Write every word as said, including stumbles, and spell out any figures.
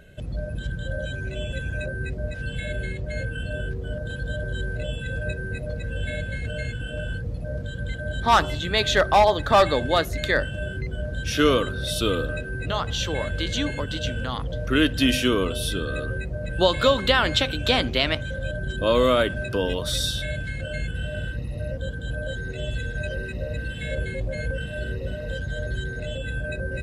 Hans, did you make sure all the cargo was secure? Sure, sir. Not sure. Did you or did you not? Pretty sure, sir. Well, go down and check again, damn it. Alright, boss.